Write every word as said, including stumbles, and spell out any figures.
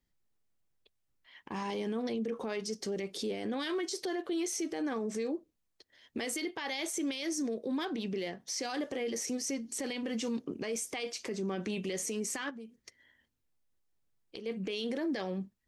Ah, eu não lembro qual editora que é. Não é uma editora conhecida, não, viu? Mas ele parece mesmo uma Bíblia. Você olha pra ele assim, você, você lembra de um- da estética de uma Bíblia, assim, sabe? Ele é bem grandão.